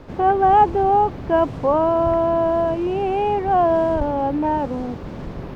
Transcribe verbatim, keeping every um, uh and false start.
Холодок капает на руку.